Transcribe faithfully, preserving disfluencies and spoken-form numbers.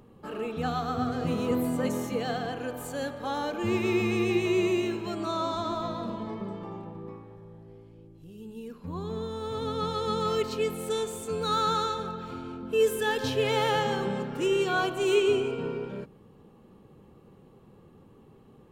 Крыляется сердце порывно, и не хочется сна, и зачем ты один?